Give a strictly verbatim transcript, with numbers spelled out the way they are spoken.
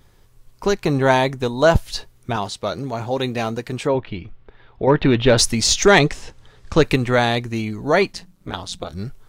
Click and drag the left mouse button while holding down the Control key. Or to adjust the strength, click and drag the right mouse button